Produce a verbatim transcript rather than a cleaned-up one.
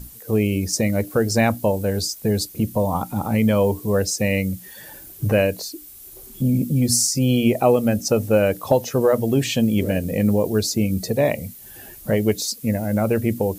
saying, like, for example, there's there's people I, I know who are saying that you, you see elements of the Cultural Revolution even in what we're seeing today, right? Which, you know, and other people